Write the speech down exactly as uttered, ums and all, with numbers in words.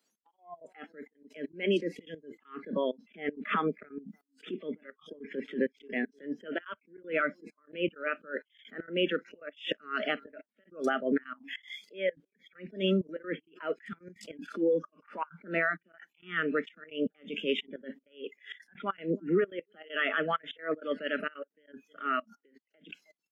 all efforts and as many decisions as possible can come from people that are closest to the students. And so that's really our, our major effort and our major push uh, at the federal level now is strengthening literacy outcomes in schools across America and returning education to the state. That's why I'm really excited. I, I want to share a little bit about this, uh, this edu-